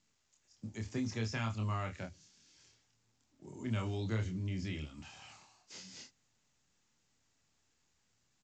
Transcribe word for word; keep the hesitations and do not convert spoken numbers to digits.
if things go south in America, you know, we'll go to New Zealand.